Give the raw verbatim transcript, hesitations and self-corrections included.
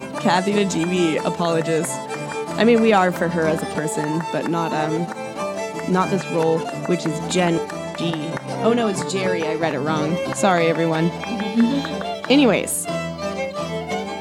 Kathy the G B apologist. I mean, we are for her as a person, but not um, not this role, which is Jen G. Oh no, it's Jerry. I read it wrong. Sorry, everyone. Anyways.